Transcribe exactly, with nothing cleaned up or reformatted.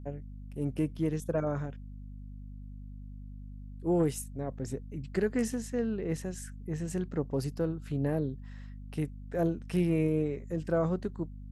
¿En qué quieres trabajar? Uy, no, pues eh, creo que ese es el, esa es- ese es el propósito al final, que, al, que el trabajo te ocupe